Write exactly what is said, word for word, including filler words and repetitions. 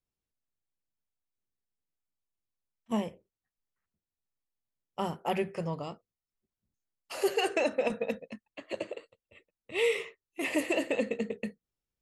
はい。あ、歩くのが。